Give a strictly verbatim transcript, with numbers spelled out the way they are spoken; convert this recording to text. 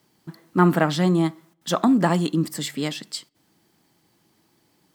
Mam wrażenie, że on daje im w coś wierzyć.